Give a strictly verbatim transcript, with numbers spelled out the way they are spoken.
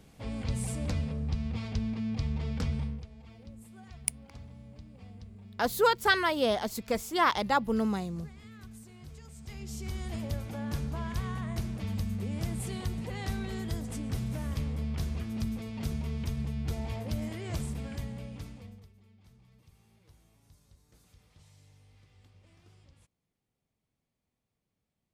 Asuota no ye asukese a edabo no man mu.